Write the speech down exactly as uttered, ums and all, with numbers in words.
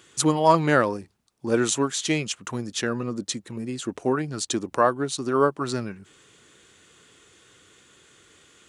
Things went along merrily. Letters were exchanged between the chairmen of the two committees, reporting as to the progress of their representative.